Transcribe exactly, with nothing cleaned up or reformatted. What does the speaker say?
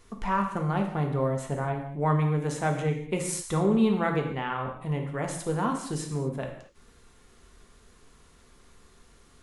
Path in life, my Dora, said I, warming with the subject, is stony and rugged now, and it rests with us to smooth it.